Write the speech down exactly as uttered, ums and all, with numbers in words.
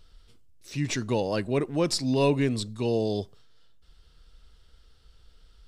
future goal? Like, what what's Logan's goal